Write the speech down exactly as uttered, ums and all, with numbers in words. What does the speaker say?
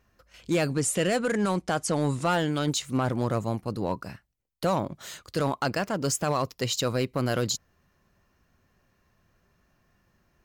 jakby srebrną tacą walnąć w marmurową podłogę. Tą, którą Agata dostała od teściowej po narodzinach.